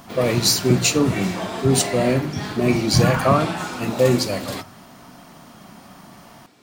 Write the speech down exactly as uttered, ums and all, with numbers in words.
by his three children, Bruce Graham, Maggie Zackheim and Ben Zackheim.